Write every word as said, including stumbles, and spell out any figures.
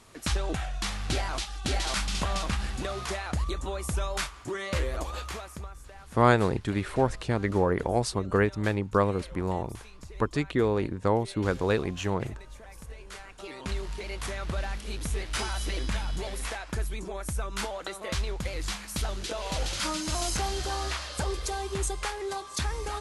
Two, yeah, yeah, uh, no doubt, your boy's so real. Finally, to the fourth category also a great many brothers belong, particularly those who had lately joined.